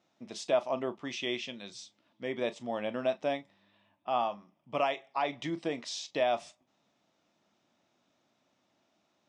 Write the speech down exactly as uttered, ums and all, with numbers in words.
the Steph underappreciation is maybe that's more an internet thing. Um, but I, I do think Steph